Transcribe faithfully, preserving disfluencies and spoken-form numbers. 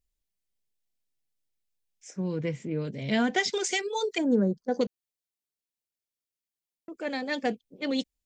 そうですよね。私も専門店には行ったこかな、なんか、でもい